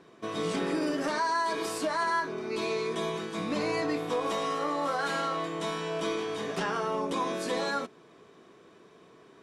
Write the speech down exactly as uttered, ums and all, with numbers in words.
You could hide beside me, maybe for a while, and I won't tell.